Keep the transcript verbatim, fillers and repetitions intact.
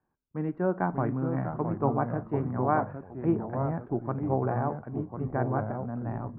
เมเนเจอร์กล้าปล่อยมือไงเขามีตัววัดชัดเจนไงว่าไอ้อันนี้ถูกคอนโทรลแล้วอันนี้มีการวัดแบบนั้นแล้ว